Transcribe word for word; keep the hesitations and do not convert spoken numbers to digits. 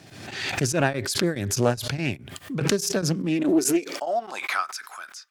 is that I experienced less pain. But this doesn't mean it was the only consequence.